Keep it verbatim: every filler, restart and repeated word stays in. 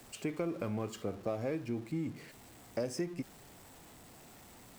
obstacle emerge करता है जो कि ऐसे